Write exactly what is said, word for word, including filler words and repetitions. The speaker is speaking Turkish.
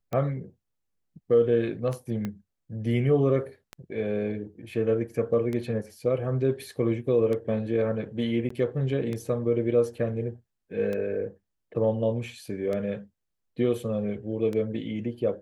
hem böyle nasıl diyeyim dini olarak e, şeylerde kitaplarda geçen etkisi var. Hem de psikolojik olarak bence hani bir iyilik yapınca insan böyle biraz kendini e, tamamlanmış hissediyor. Hani diyorsun hani burada ben bir iyilik yaptım.